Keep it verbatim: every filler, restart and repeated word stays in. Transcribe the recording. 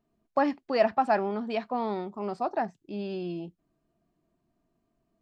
pues pudieras pasar unos días con, con nosotras y,